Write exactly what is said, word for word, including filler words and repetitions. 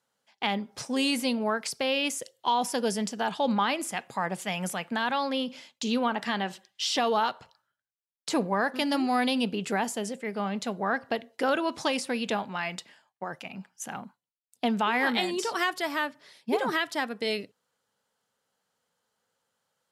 And pleasing workspace also goes into that whole mindset part of things. Like, not only do you want to kind of show up to work mm-hmm. in the morning and be dressed as if you're going to work, but go to a place where you don't mind working. So environment. Yeah, and you don't have to have, yeah. you don't have to have a big